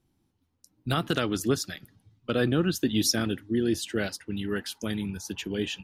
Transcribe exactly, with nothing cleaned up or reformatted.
Not that I was listening, but I noticed that you sounded really stressed when you were explaining the situation.